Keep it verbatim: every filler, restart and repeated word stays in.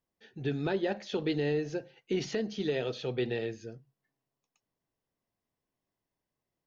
de Mailhac-sur-Bénèze et Saint-Hilaire-sur-Bénèze.